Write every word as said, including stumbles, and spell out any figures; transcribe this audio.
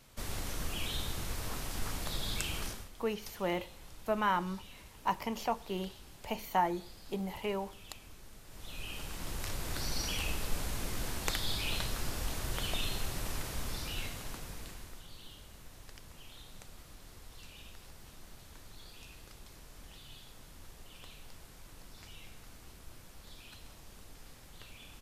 Gweithwyr, fy mam, ac yn llogi pethau unrhyw.